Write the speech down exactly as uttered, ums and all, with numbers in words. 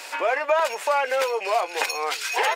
Bari ba ku fa no mo mo.